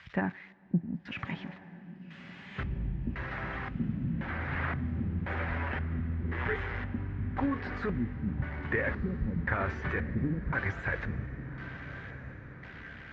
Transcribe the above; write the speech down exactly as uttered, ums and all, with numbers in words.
da zu sprechen. Gut zu wissen, der Podcast der Tageszeitung.